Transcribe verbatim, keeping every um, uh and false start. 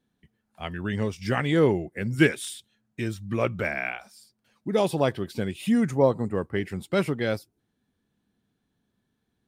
I'm your ring host, Johnny O, and this is Bloodbath. We'd also like to extend a huge welcome to our patron special guest,